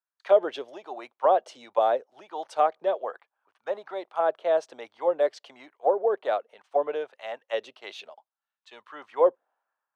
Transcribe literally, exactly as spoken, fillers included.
Coverage of Legal Week brought to you by Legal Talk Network, with many great podcasts to make your next commute or workout informative and educational. To improve your